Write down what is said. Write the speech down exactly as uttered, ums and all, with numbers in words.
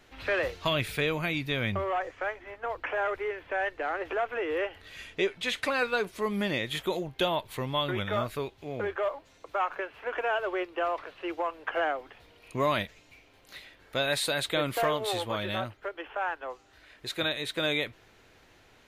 Philip. Hi, Phil. How you doing? All right, thanks. It's not cloudy and sun down. It's lovely here. It just clouded over for a minute. It just got all dark for a moment, got, and I thought, oh. We've got, but I can, looking out the window, I can see one cloud. Right. But that's that's going it's so France's warm, way now. I have to put my fan on. It's gonna it's gonna get